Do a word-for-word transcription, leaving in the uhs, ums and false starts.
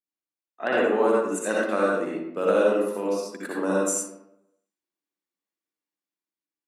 I avoid this entirely, but I enforce the commands